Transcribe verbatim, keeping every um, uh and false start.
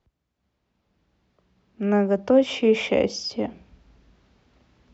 многоточие счастье